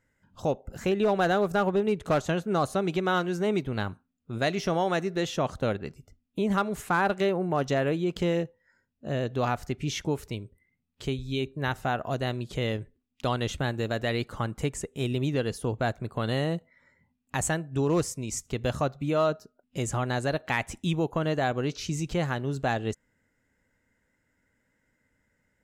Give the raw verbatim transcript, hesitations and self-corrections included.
خب خیلی اومدن گفتن خب ببینید کارشناس ناسا میگه من هنوز نمیدونم، ولی شما اومدید بهش شاخدار دادید. این همون فرق اون ماجراییه که دو هفته پیش گفتیم که یک نفر آدمی که دانشمنده و در یک کانتکست علمی داره صحبت میکنه اصلا درست نیست که بخواد بیاد اظهار نظر قطعی بکنه درباره چیزی که هنوز بررسی